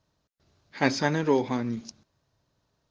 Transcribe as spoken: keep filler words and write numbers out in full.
حسن روحانی